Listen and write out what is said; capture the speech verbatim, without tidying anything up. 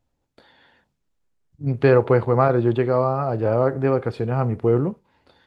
Pero pues, jue madre, yo llegaba allá de vacaciones a mi pueblo.